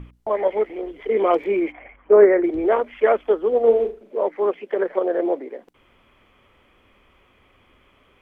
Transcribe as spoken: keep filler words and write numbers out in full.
Am avut în prima zi doi eliminați și astăzi unul au folosit telefoanele mobile.